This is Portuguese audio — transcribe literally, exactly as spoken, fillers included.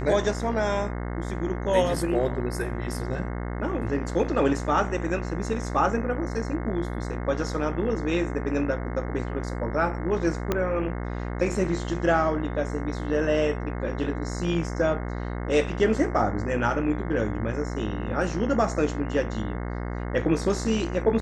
pode acionar, o seguro cobre. Tem desconto nos serviços, né? Não, não tem desconto não, eles fazem, dependendo do serviço, eles fazem para você sem custo. Você pode acionar duas vezes, dependendo da, da cobertura que você contrata, duas vezes por ano. Tem serviço de hidráulica, serviço de elétrica, de eletricista, é, pequenos reparos, né? Nada muito grande, mas assim, ajuda bastante no dia a dia. É como se fosse, é como